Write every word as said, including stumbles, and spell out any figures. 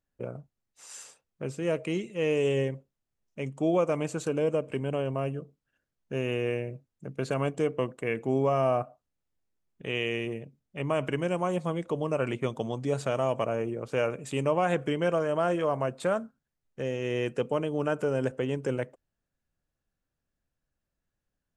Ya. Pues sí, aquí eh, en Cuba también se celebra el primero de mayo, eh, especialmente porque Cuba, eh, es más, el primero de mayo es más bien como una religión, como un día sagrado para ellos. O sea, si no vas el primero de mayo a marchar, eh, te ponen un arte del expediente en la